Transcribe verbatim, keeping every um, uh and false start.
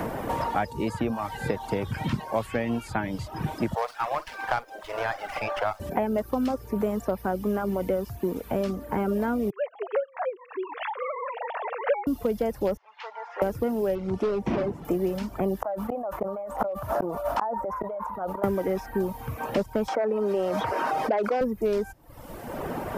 at A C Max Tech, offering science because I want to become an engineer in future. I am a former student of Aguna Model School and I am now in the project was introduced to us when we were in D H S doing, and it has been of immense help to us, the students of Aguna Model School, especially me. By God's grace,